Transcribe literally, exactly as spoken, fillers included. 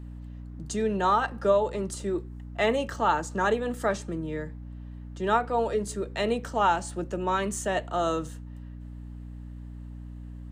Do not go into any class, not even freshman year. Do not go into any class with the mindset of